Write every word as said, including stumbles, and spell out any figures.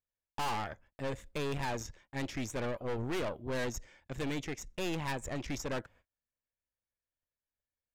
R, if A has entries that are all real, whereas if the matrix A has entries that are